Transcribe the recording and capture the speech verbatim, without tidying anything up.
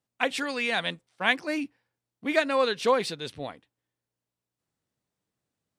I truly am. And frankly, we got no other choice at this point.